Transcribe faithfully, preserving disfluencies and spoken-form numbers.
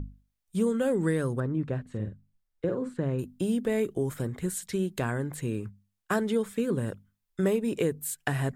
You'll know real when you get it. It'll say eBay Authenticity Guarantee. And you'll feel it. Maybe it's a head